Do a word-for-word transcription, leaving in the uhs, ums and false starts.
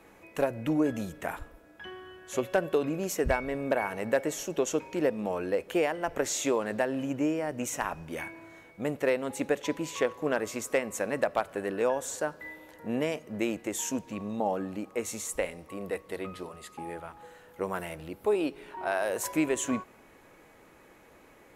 tra due dita, soltanto divise da membrane e da tessuto sottile e molle che alla pressione dà l'idea di sabbia, mentre non si percepisce alcuna resistenza né da parte delle ossa né dei tessuti molli esistenti in dette regioni, scriveva Romanelli. Poi eh, scrive sui